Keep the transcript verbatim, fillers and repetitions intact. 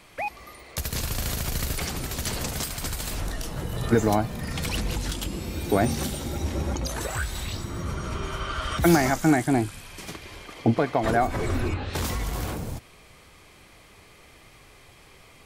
เรียบร้อยสวยข้างในครับข้างในข้างในผมเปิดกล่องไปแล้ว